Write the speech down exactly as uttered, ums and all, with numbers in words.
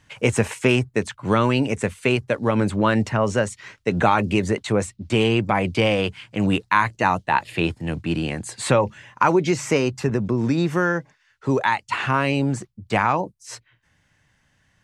It's a faith that's growing. It's a faith that Romans one tells us that God gives it to us day by day, and we act out that faith in obedience. So I would just say to the believer who at times doubts,